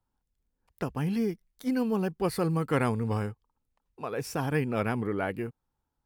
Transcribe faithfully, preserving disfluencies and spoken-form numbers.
तपाईँले किन मलाई पसलमा कराउनुभयो? मलाई साह्रै नराम्रो लाग्यो।